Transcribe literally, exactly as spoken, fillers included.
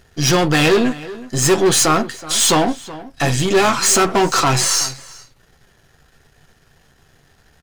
Jean Bel, zéro cinq cent à Villars-Saint-Pancrace.